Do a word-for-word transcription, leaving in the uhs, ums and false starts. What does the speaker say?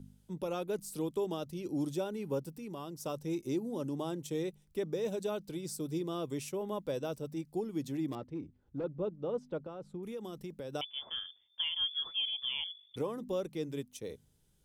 પરંપરાગત સ્રોતોમાંથી ઊર્જાની વધતી માંગ સાથે એવું અનુમાન છે કે બે હજાર ત્રીસ સુધીમાં વિશ્વમાં પેદા થતી કુલ વીજળીમાંથી લગભગ દસ ટકા સૂર્યમાંથી પેદા રણ પર કેન્દ્રિત છે.